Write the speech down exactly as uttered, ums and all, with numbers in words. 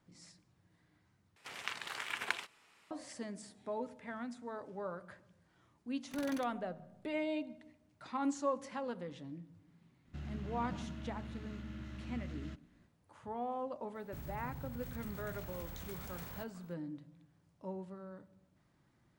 Since both parents were at work, we turned on the big console television and watched Jacqueline Kennedy crawl over the back of the convertible to her husband over